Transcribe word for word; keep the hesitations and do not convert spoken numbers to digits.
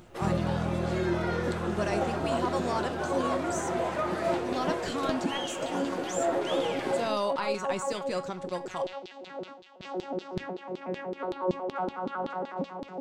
But I think we have a lot of clues, a lot of context clues. So I, I still feel comfortable calling.